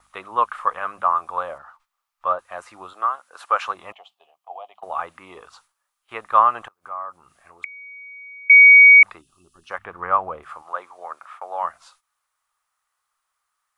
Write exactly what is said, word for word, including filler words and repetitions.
They looked for M. Danglars, but as he was not especially interested in poetical ideas, he had gone into the garden and was on the projected railway from Leghorn to Florence.